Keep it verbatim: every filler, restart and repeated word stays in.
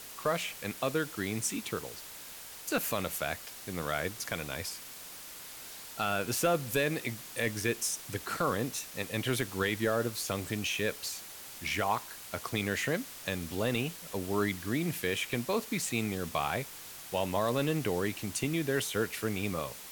Crush, and other green sea turtles. It's a fun effect in the ride. It's kind of nice. Uh, the sub then ex- exits the current and enters a graveyard of sunken ships. Jacques, a cleaner shrimp, and Blenny, a worried greenfish, can both be seen nearby, while Marlin and Dory continue their search for Nemo.